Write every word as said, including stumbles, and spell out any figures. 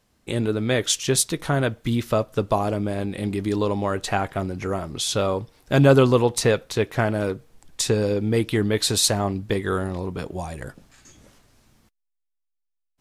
into the mix just to kind of beef up the bottom end and give you a little more attack on the drums. So another little tip to kind of to make your mixes sound bigger and a little bit wider.